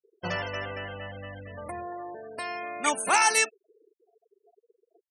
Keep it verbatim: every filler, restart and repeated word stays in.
Não fale.